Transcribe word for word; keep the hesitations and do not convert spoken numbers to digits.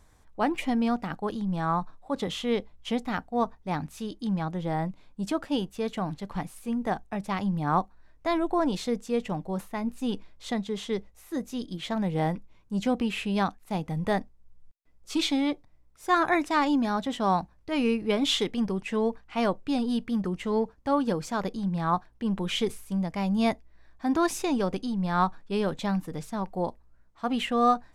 完全没有打过疫苗，或者是只打过两剂疫苗的人，你就可以接种这款新的二价疫苗。但如果你是接种过三剂甚至是四剂以上的人，你就必须要再等等。其实像二价疫苗这种对于原始病毒株还有变异病毒株都有效的疫苗，并不是新的概念，很多现有的疫苗也有这样子的效果。好比说